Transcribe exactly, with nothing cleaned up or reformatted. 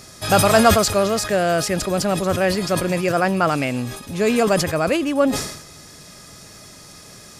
Va, parlem d'altres coses que, si ens comencem a posar tràgics el primer dia de l'any, malament. Jo ahir el vaig acabar bé i diuen